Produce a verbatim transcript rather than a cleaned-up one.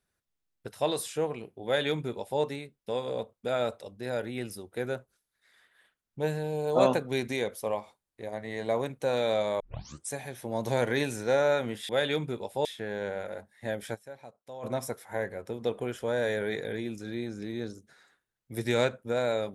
بتخلص الشغل وباقي اليوم بيبقى فاضي، تقعد بقى تقضيها ريلز وكده. ب- وقتك اه. بيضيع بصراحة. يعني لو انت بتسحل في موضوع الريلز ده، مش باقي اليوم بيبقى فاضي، مش يعني مش هتلحق تطور نفسك في حاجة، هتفضل كل شوية ري- ريلز ريلز ريلز، فيديوهات بقى